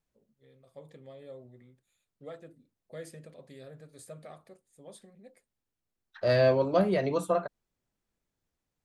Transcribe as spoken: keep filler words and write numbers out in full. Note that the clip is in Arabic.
نقاوة المية والوقت كويس ان انت تقضيه، هل انت بتستمتع اكتر في مصر من هناك؟ آه والله يعني بص،